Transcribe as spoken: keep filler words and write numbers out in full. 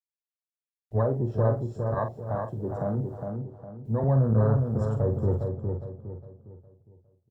Why the shot stopped after the time? No one on earth has tried to.